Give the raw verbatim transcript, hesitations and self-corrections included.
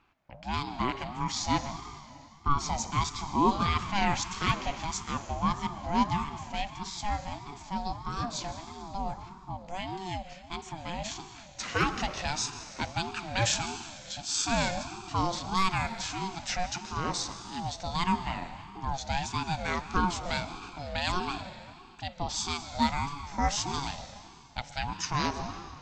Again back in verse seven, it says, "As to all the affairs Tychicus, their beloved brother and faithful servant and fellow bondservant in the Lord, will bring you information." Tychicus had been commissioned to send Paul's letter to the church of Colossae. He was the letter man. In those days, they didn't have postmen and mailmen. People sent letters personally if they were traveling.